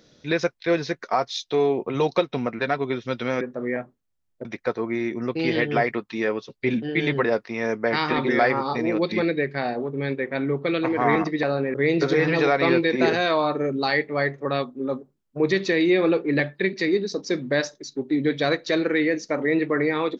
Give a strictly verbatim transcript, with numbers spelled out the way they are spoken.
ले सकते हो। जैसे आज तो लोकल तुम मत लेना, क्योंकि उसमें तुम्हें भैया। दिक्कत होगी। उन लोग की हम्म हम्म हेडलाइट होती है, वो सब पील, पीली पड़ हम्म। जाती है, हाँ बैटरी हाँ की भैया, लाइफ हाँ, उतनी नहीं वो वो तो होती। मैंने देखा है, वो तो मैंने देखा है, लोकल वाले में रेंज हाँ, भी ज्यादा नहीं, रेंज जो है रेंज भी ना वो ज्यादा नहीं कम रहती देता है। है, और लाइट वाइट थोड़ा मतलब मुझे चाहिए, मतलब इलेक्ट्रिक चाहिए जो सबसे बेस्ट स्कूटी, जो ज्यादा चल रही है, जिसका रेंज बढ़िया हो, जो